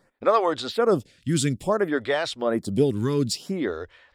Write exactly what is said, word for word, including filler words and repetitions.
In other words, instead of using part of your gas money to build roads here